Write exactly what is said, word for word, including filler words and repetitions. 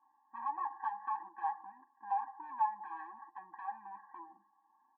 Muhammad Faisal Ibrahim, Marcia Landoris, and John Macy.